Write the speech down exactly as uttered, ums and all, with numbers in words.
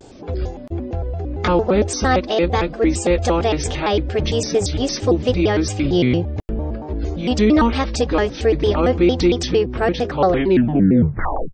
Our website airbag reset dot S K produces useful videos for you. You do not have to go through the O B D two protocol anymore.